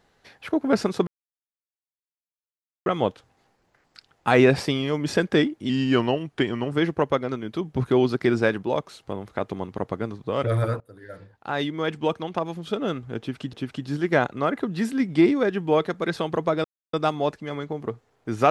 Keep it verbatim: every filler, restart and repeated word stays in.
A gente ficou conversando sobre a moto. Aí assim eu me sentei e eu não tenho, eu não vejo propaganda no YouTube porque eu uso aqueles adblocks pra não ficar tomando propaganda toda hora. Aham, tá ligado. Aí o meu adblock não tava funcionando. Eu tive que, tive que desligar. Na hora que eu desliguei o adblock, apareceu uma propaganda da moto que minha mãe comprou. Exatamente.